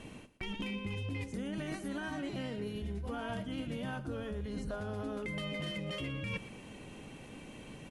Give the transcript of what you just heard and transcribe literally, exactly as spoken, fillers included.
Sili silali Eli kwa ajili yako Elisa.